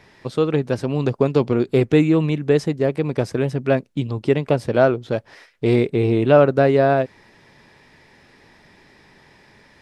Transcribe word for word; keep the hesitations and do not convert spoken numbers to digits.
nosotros y te hacemos un descuento, pero he pedido mil veces ya que me cancelen ese plan y no quieren cancelarlo. O sea, eh, eh, la verdad ya